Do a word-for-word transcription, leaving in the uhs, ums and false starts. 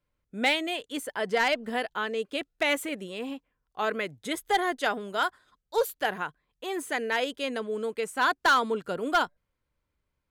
میں نے اس عجائب گھر آنے کے پیسے دیے ہیں، اور میں جس طرح چاہوں گا اس طرح ان صناعی کے نمونوں کے ساتھ تعامل کروں گا!